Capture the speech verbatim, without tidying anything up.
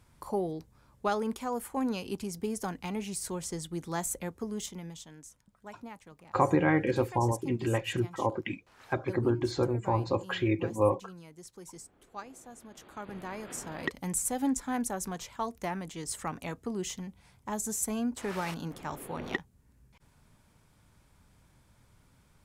Coal. While in California, it is based on energy sources with less air pollution emissions, like natural gas. Copyright is a form of intellectual property applicable to certain forms of creative work. Virginia displaces twice as much carbon dioxide and seven times as much health damages from air pollution as the same turbine in California.